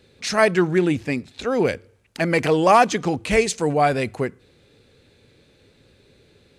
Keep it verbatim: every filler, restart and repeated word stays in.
tried to really think through it and make a logical case for why they quit